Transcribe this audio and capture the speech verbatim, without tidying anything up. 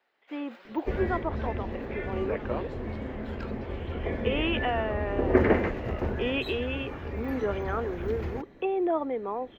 C'est beaucoup plus importante en fait que dans les autres. D'accord. Et, euh, et, et mine de rien, le jeu joue énormément